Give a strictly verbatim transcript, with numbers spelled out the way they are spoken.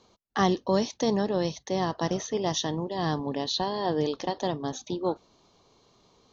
Al oeste-noroeste aparece la llanura amurallada del cráter masivo Wilson.